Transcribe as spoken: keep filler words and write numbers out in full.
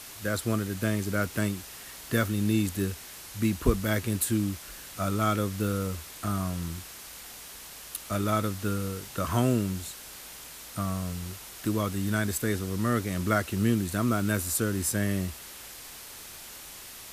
that's one of the things that I think definitely needs to be put back into a lot of the um, a lot of the the homes um, throughout the United States of America and black communities. I'm not necessarily saying